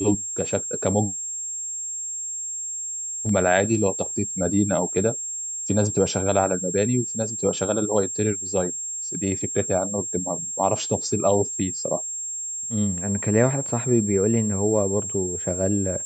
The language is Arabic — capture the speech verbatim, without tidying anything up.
كشكل كمجمل عادي، اللي هو تخطيط مدينه او كده. في ناس بتبقى شغاله على المباني، وفي ناس بتبقى شغاله اللي هو انتيريور ديزاين. بس دي فكرتي عنه، ما ما اعرفش تفاصيل قوي فيه الصراحه. امم انا كان ليا واحد صاحبي بيقول لي ان هو برضو شغال